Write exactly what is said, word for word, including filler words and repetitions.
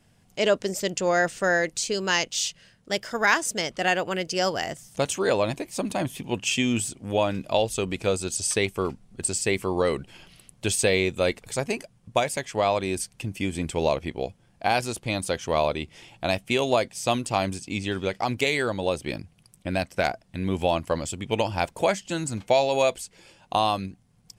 it opens the door for too much like harassment that I don't want to deal with. That's real. And I think sometimes people choose one also because it's a safer it's a safer road to say, like, because I think bisexuality is confusing to a lot of people, as is pansexuality. And I feel like sometimes it's easier to be like, I'm gay or I'm a lesbian. And that's that, and move on from it. So people don't have questions and follow-ups. Um,